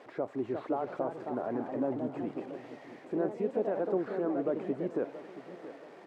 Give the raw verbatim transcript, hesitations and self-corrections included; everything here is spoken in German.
Wirtschaftliche Schlagkraft in einem Energiekrieg. Finanziert wird der Rettungsschirm über Kredite.